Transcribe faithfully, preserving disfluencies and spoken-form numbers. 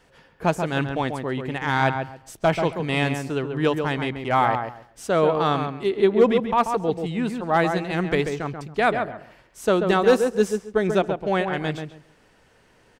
custom endpoints where you can add special commands to the real-time A P I. So um, it, it will be possible to use Horizon and Basejump together. So now this, this brings up a point I mentioned.